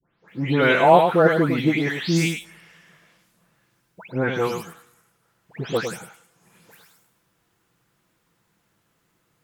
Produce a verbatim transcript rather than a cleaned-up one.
You do it all correctly, you get your seat, and then it's over. Just like that.